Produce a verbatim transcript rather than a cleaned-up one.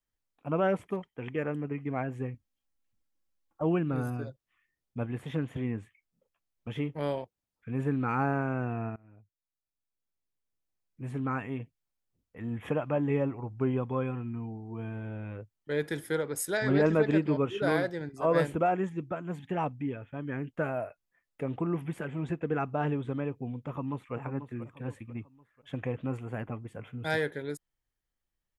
انا بقى يا اسطى تشجيع ريال مدريد جه معايا ازاي؟ اول ما ازاي؟ ما بلاي ستيشن تلاتة نزل، ماشي، اه. فنزل معاه، نزل معاه ايه، الفرق بقى اللي هي الاوروبيه، بايرن و... بقيت الفرق، بس لا، بقيت وريال الفرق كانت مدريد موجودة وبرشلونه. عادي من اه بس زمان. بقى نزلت بقى الناس بتلعب بيها، فاهم يعني انت؟ كان كله في بيس ألفين وستة بيلعب بقى اهلي وزمالك ومنتخب مصر والحاجات الكلاسيك دي، عشان كانت نازله ساعتها في بيس ألفين وستة. ايوه كان لسه.